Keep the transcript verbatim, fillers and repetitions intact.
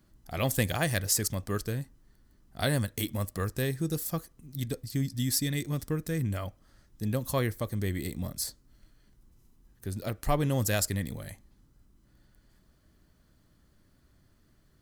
I don't think I had a six-month birthday. I didn't have an eight-month birthday. Who the fuck? You, you, do you see an eight-month birthday? No. Then don't call your fucking baby eight months. Because probably no one's asking anyway.